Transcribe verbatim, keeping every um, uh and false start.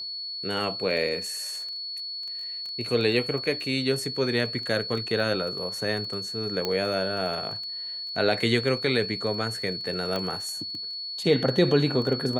No, pues, híjole, yo creo que aquí yo sí podría picar cualquiera de las dos, ¿eh? Entonces le voy a dar a, a la que yo creo que le picó más gente, nada más. Sí, el partido político creo que es